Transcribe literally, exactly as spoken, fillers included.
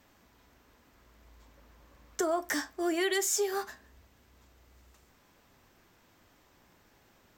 どうかお許しを。